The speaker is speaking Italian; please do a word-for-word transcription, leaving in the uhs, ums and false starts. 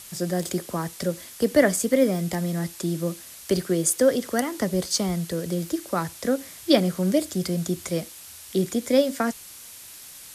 dal T quattro, che però si presenta meno attivo. Per questo il quaranta per cento del T quattro viene convertito in T tre. Il T tre infatti